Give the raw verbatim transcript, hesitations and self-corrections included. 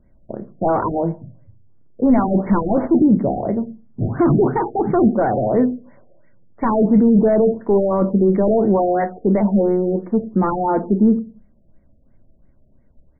So I was, you know, tried to be good. How good is. Tried to be good at school, to be good at work, to behave, to smile, to be